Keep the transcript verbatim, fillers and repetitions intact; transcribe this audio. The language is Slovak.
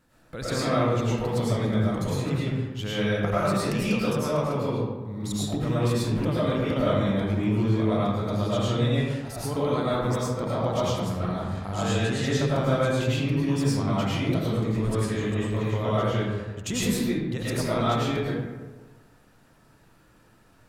Presne sa potom sa mi tam pocítim, že práve týchto celá táto skupina ľudí sú totálne pripravení na inklúziu a na začlenenie a skôr aj na tá opačná strana. A že tiež tá tá vec, čím tí ľudia sú mladší, a to tí povedzke, že nie je že čím sú tí detská mladšie,